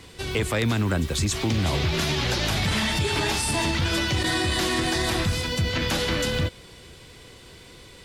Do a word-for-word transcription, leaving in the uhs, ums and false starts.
F M noranta-sis punt nou.